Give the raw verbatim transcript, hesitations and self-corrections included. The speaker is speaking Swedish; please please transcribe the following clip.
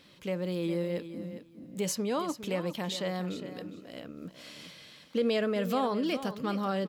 upplever är ju det som jag upplever kanske blir mer och mer vanligt, att man har